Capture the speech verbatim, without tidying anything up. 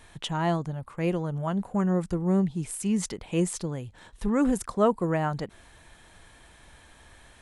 A child in a cradle in one corner of the room, he seized it hastily, threw his cloak around it,